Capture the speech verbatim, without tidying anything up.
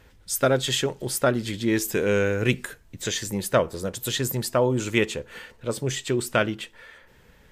staracie się ustalić, gdzie jest Rick i co się z nim stało. To znaczy, co się z nim stało, już wiecie. Teraz musicie ustalić,